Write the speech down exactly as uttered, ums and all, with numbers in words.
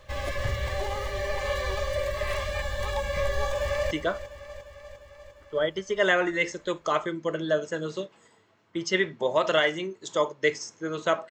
का तो आईटीसी का लेवल देख सकते हो, काफी इंपॉर्टेंट लेवल है दोस्तों। पीछे भी बहुत राइजिंग स्टॉक देख सकते हो दोस्तों आप,